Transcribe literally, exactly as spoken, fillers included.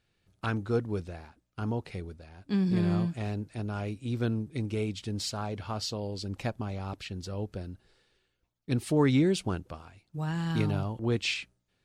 I'm good with that. I'm okay with that, mm-hmm. you know, and, and I even engaged in side hustles and kept my options open. And four years went by, wow. you know, which